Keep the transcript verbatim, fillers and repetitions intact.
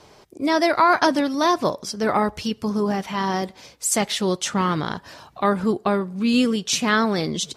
Now, there are other levels. There are people who have had sexual trauma or who are really challenged